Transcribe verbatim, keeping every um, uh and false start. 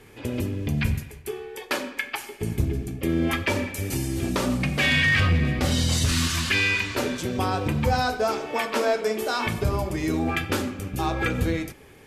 De madrugada, quando é bem tardão, eu aproveito.